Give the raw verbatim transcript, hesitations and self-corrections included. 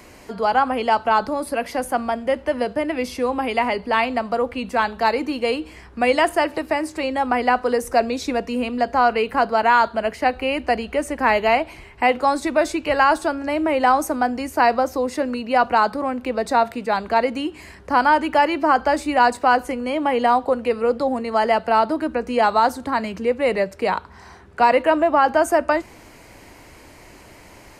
द्वारा महिला अपराधों सुरक्षा संबंधित विभिन्न विषयों महिला हेल्पलाइन नंबरों की जानकारी दी गई। महिला सेल्फ डिफेंस ट्रेनर महिला पुलिसकर्मी श्रीमती हेमलता और रेखा द्वारा आत्मरक्षा के तरीके सिखाए गए। हेड कांस्टेबल श्री कैलाश चंद ने महिलाओं संबंधी साइबर सोशल मीडिया अपराधों और उनके बचाव की जानकारी दी। थाना अधिकारी भाता श्री राजपाल सिंह ने महिलाओं को उनके विरुद्ध होने वाले अपराधों के प्रति आवाज उठाने के लिए प्रेरित किया। कार्यक्रम में भाता सरपंच